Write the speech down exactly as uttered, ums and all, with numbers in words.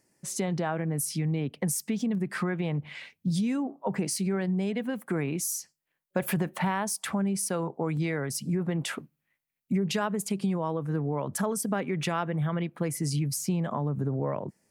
stand out and it's unique. And speaking of the Caribbean, you, okay, so you're a native of Greece, but for the past twenty so or years, you've been, tr- your job has taken you all over the world. Tell us about your job and how many places you've seen all over the world.